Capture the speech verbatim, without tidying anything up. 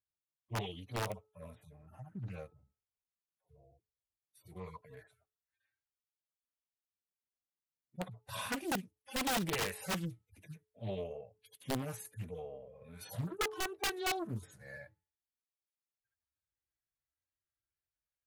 もう行けなかったんですよ。なんでだと。すごいわかりました。なんかパリ、パリで詐欺って結構聞きますけど、そんな簡単に会うんですね。